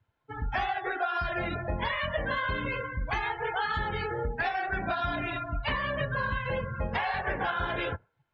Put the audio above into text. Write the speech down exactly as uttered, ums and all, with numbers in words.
Everybody, everybody, everybody, everybody, everybody, everybody.